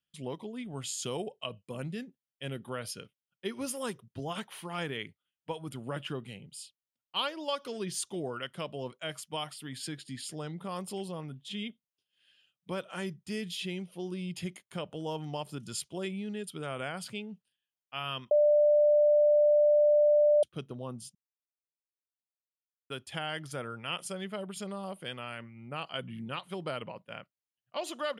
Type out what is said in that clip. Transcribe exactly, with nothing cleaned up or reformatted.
locally were so abundant and aggressive. It was like Black Friday, but with retro games. I luckily scored a couple of Xbox three sixty Slim consoles on the cheap, but I did shamefully take a couple of them off the display units without asking. Um, put the ones, the tags that are not seventy-five percent off, and I'm not, I do not feel bad about that. I also grabbed